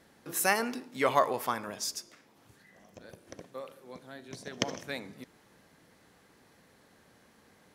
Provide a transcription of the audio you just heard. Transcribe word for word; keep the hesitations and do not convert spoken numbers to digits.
With sand, your heart will find rest. But, but can I just say one thing?